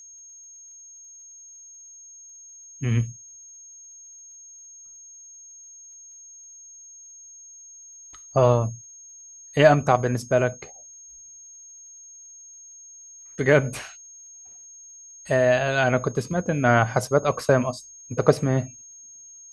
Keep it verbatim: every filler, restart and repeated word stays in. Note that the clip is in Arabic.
مم. اه، ايه امتع بالنسبة لك؟ بجد؟ آه انا كنت سمعت ان حاسبات اقسام، اصلا انت قسم ايه؟